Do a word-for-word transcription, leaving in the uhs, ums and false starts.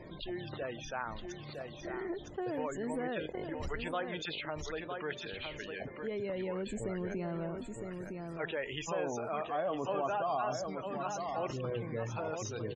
Tuesday sound. Tuesday sound. What, you want me to, you, would you like me to translate the British? Yeah, yeah, yeah. What's he saying? What's he on about? What's he saying? What's he on about? Okay, he says. Oh, uh, okay. I almost oh, walked that, off. That's, I almost oh, walked off. Odd looking person